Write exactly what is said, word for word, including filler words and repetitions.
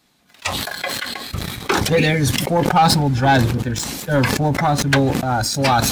Okay, there's four possible drives, but there's there are four possible uh, slots.